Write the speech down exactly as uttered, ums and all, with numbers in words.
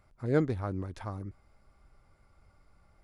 I am behind my time.